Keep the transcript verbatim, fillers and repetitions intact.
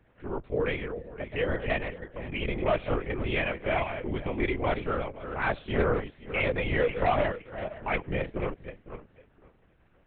reporting Derrick Henry, the leading rusher in the N F L, who was the leading rusher last year and the year prior, Mike Minton.